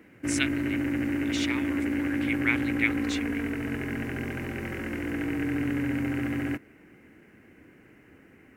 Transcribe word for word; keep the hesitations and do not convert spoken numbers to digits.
Suddenly, a shower of water came rattling down the chimney.